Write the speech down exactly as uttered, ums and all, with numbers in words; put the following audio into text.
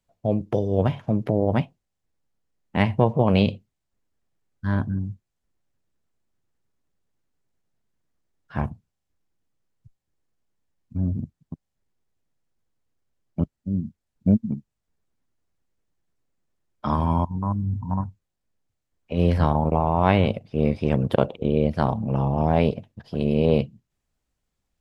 โฮมโปรไหมโฮมโปรไหมนะพวกพวกนี้อ่าอืมครับอืมอืมอืมอืมอ๋ออ๋อเอสองร้อยโอเคโอเคผมจดเอสองร้อยโอเค